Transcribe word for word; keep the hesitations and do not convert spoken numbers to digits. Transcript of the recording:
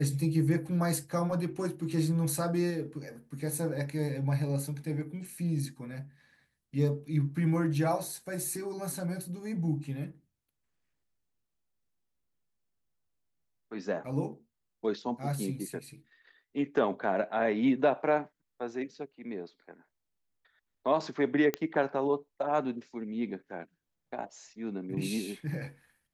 a gente tem que ver com mais calma depois, porque a gente não sabe, porque essa é que é uma relação que tem a ver com o físico, né? E, é- e o primordial vai ser o lançamento do e-book, né? Pois é. Alô? Foi só um Ah, pouquinho sim, aqui, sim, cara. sim. Então, cara, aí dá pra fazer isso aqui mesmo, cara. Nossa, eu fui abrir aqui, cara, tá lotado de formiga, cara. Cacilda, meu. Vixe,